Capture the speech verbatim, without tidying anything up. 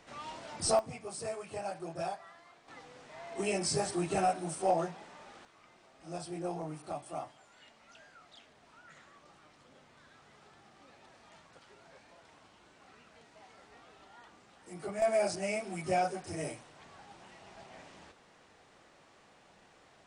Some people say we cannot go back. We insist we cannot move forward unless we know where we've come from. In Kamehameha's name, we gather today.